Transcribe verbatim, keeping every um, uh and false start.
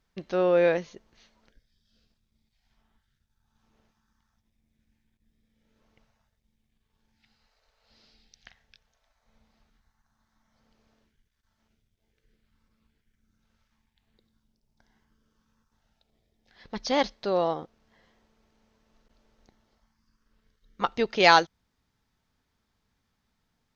Tu, eh, s- ma certo, ma più che altro.